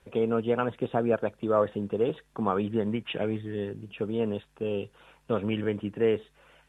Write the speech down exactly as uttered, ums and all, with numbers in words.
que nos llegan es que se había reactivado ese interés. Como habéis bien dicho, habéis eh, dicho bien, este dos mil veintitrés